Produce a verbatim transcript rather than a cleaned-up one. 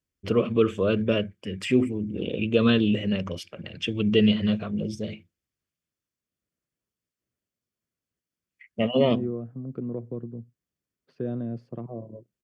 تروح بالفؤاد بقى ت- تشوف الجمال اللي هناك اصلا، يعني تشوف الدنيا هناك عاملة ازاي. يعني انا ايوه، احنا ممكن نروح برضه. بس يعني الصراحة